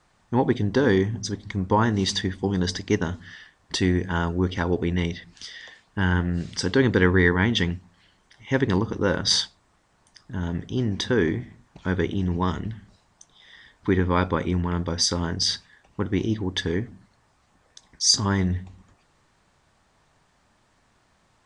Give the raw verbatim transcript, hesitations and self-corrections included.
And what we can do is we can combine these two formulas together to uh, work out what we need. Um, so doing a bit of rearranging, having a look at this, um, N two over N one, if we divide by N one on both sides, would be equal to sine